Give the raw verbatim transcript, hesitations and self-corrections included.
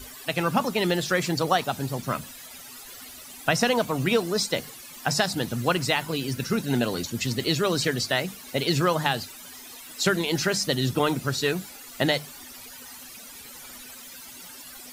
and Republican administrations alike up until Trump. By setting up a realistic assessment of what exactly is the truth in the Middle East, which is that Israel is here to stay, that Israel has certain interests that it is going to pursue, and that